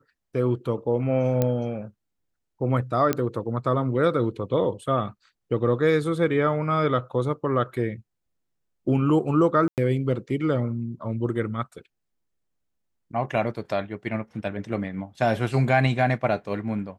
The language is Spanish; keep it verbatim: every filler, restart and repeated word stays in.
te gustó cómo, cómo estaba y te gustó cómo estaba la hamburguesa, te gustó todo. O sea, yo creo que eso sería una de las cosas por las que un, lo- un local debe invertirle a un, a un Burger Master. No, claro, total, yo opino totalmente lo mismo. O sea, eso es un gane y gane para todo el mundo.